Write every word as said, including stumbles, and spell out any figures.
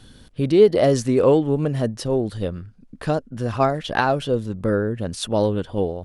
He did as the old woman had told him, cut the heart out of the bird and swallowed it whole.